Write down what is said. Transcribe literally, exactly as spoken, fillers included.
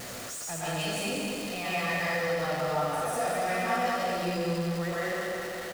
amazing, and I really love the ones. So if I found that you were